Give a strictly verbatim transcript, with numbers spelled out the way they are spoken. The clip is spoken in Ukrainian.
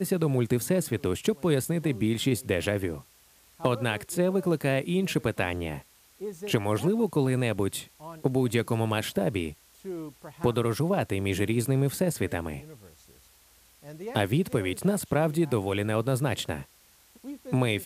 до мультивсесвіту, щоб пояснити більшість дежавю. Однак це викликає інше питання. Чи можливо коли-небудь у будь-якому масштабі подорожувати між різними всесвітами? А відповідь насправді доволі неоднозначна. Ми